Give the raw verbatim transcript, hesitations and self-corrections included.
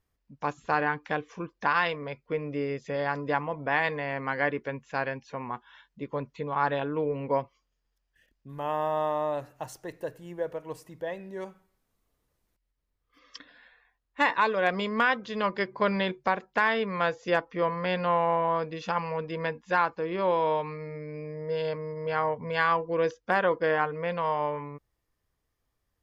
passare anche al full time e quindi se andiamo bene, magari pensare insomma di continuare a lungo. Ma aspettative per lo stipendio? Eh, allora, mi immagino che con il part-time sia più o meno, diciamo, dimezzato. Io mm, mi, mi au- mi auguro e spero che almeno